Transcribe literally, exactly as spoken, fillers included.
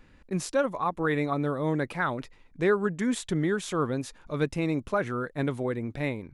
Instead of operating on their own account, they are reduced to mere servants of attaining pleasure and avoiding pain.